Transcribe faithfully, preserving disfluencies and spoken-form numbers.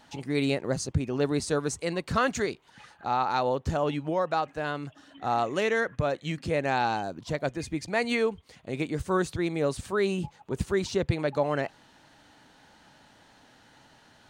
ingredient recipe delivery service in the country. Uh, I will tell you more about them uh, later, but you can uh, check out this week's menu, and you get your first three meals free with free shipping by going to